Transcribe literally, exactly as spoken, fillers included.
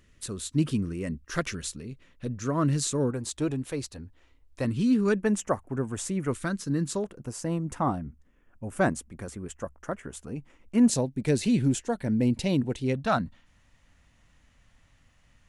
so sneakingly and treacherously, had drawn his sword and stood and faced him, then he who had been struck would have received offense and insult at the same time. Offense because he was struck treacherously, insult because he who struck him maintained what he had done.